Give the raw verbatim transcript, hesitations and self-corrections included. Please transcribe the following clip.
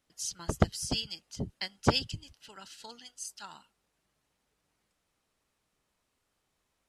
The birds must have seen it and taken it for a falling star.